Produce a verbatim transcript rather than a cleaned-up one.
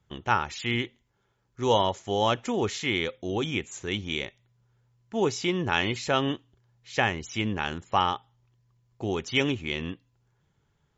大师，若佛注释无一此也。不心难生，善心难发。故经云：